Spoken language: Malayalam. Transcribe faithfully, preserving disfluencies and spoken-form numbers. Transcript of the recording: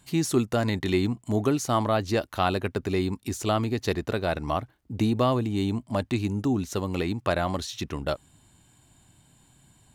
ഡൽഹി സുൽത്താനേറ്റിലെയും മുഗൾ സാമ്രാജ്യ കാലഘട്ടത്തിലെയും ഇസ്ലാമിക ചരിത്രകാരന്മാർ ദീപാവലിയെയും മറ്റ് ഹിന്ദു ഉത്സവങ്ങളെയും പരാമർശിച്ചിട്ടുണ്ട്.